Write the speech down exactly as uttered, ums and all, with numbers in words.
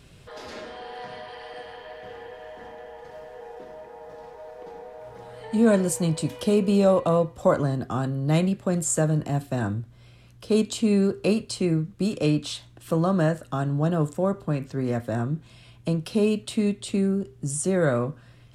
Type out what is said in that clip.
You are listening to K B O O Portland on ninety point seven F M, K two eighty-two B H Philomath on one oh four point three F M, and K two twenty